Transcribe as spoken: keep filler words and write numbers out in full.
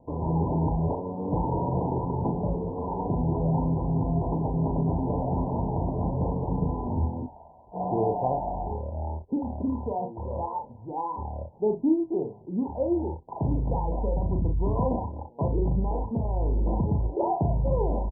The teacher, you ate it. This guy set up with the girl of his nightmares.